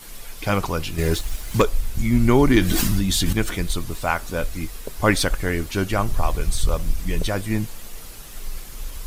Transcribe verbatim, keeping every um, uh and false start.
chemical engineers. But you noted the significance of the fact that the party secretary of Zhejiang province, um, Yuan Jiajun,